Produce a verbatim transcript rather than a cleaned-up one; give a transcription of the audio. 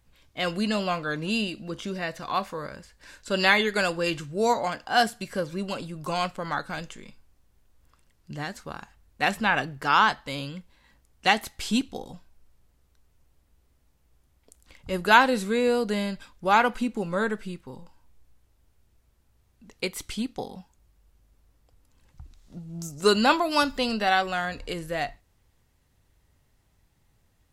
and we no longer need what you had to offer us. So now you're going to wage war on us because we want you gone from our country. That's why. That's not a God thing. That's people. If God is real, then why do people murder people? It's people. The number one thing that I learned is that